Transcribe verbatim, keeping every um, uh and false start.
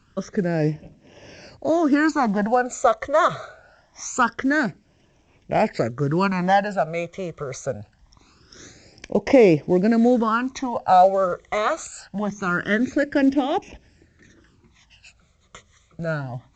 What else can I? Oh, here's a good one, Sakna. Sakna. That's a good one, and that is a Métis person. Okay, we're going to move on to our S with our end click on top. Now,